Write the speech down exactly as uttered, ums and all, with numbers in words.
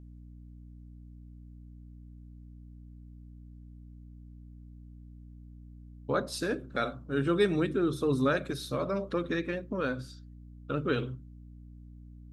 Pode ser, cara. Eu joguei muito Souls-like, só dá um toque aí que a gente conversa. Tranquilo.